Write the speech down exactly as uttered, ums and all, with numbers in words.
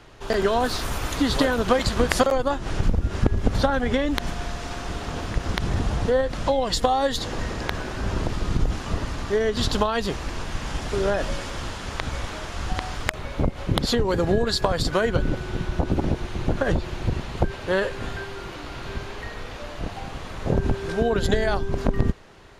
Hey guys, just down the beach a bit further. Same again. Yeah, all exposed. Yeah, just amazing. Look at that. You can see where the water's supposed to be, but hey, yeah. The water's now